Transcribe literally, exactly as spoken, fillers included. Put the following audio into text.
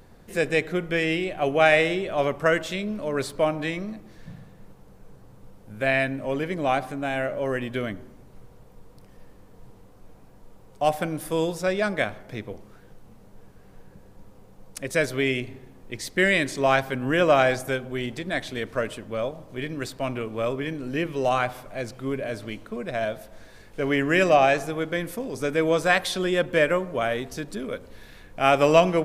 That there could be a way of approaching or responding than, or living life than they are already doing. Often fools are younger people. It's as we experience life and realise that we didn't actually approach it well, we didn't respond to it well, we didn't live life as good as we could have, that we realise that we've been fools, that there was actually a better way to do it. Uh, the longer